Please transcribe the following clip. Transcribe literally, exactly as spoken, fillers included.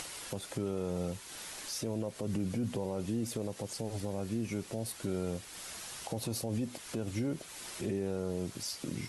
Parce que euh, si on n'a pas de but dans la vie, si on n'a pas de sens dans la vie, je pense que qu'on se sent vite perdu et euh,